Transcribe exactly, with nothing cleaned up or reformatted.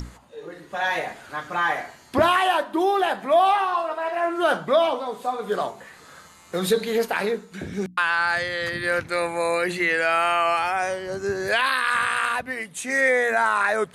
De praia, na praia. Praia do Leblon! Na praia do Leblon! Não, salve, vilão. Eu não sei porque você tá rindo. Ai, eu tô bom hoje não. Ai, meu Deus. Ah, mentira! Eu